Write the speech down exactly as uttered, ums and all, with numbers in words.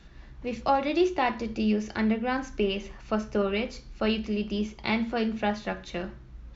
We've already started to use underground space for storage, for utilities and for infrastructure.